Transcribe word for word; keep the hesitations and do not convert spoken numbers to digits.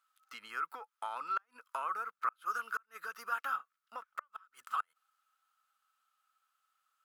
तिनीहरूको online order प्रशोधन गर्ने गतिबाट म प्रभावित भएँ।